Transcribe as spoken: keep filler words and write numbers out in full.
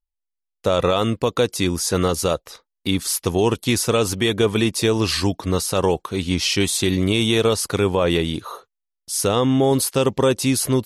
Таран покатился назад, и в створки с разбега влетел жук-носорог, еще сильнее раскрывая их. Сам монстр протиснут